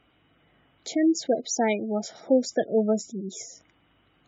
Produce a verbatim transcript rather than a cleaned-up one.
Chen's website was hosted overseas.